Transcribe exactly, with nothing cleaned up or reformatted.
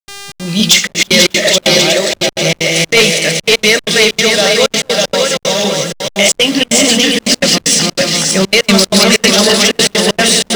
política que a gente é feita, querendo ver jogadores, jogadores bons, é sempre esse limite. Eu mesmo sou uma